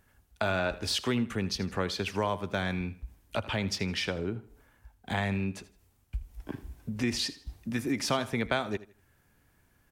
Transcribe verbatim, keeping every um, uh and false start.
uh, the screen printing process rather than a painting show. And this, the exciting thing about this,